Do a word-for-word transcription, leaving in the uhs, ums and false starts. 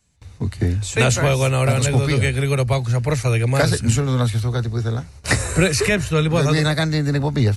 Okay. Να σου πω εγώ ένα ωραίο ανέκδοτο και γρήγορο που άκουσα πρόσφατα και μάλιστα. Μισό λεπτό να σκεφτώ κάτι που ήθελα. Σκέψου το λοιπόν. Δεν θα... να κάνει την εκπομπή.